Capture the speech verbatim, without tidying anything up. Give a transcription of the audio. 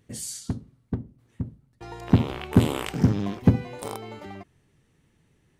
S.